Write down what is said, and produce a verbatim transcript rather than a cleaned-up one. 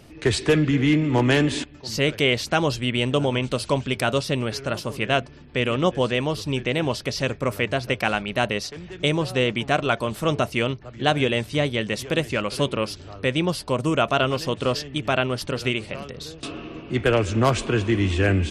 que estem vivint moments... Sé que estamos viviendo momentos complicados en nuestra sociedad, pero no podemos ni tenemos que ser profetas de calamidades. Hemos de evitar la confrontación, la violencia y el desprecio a los otros. Pedimos cordura para nosotros y para nuestros dirigentes. Y para los nuestros dirigentes.